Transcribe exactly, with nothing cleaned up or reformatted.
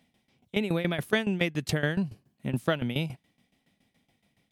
Anyway, my friend made the turn in front of me.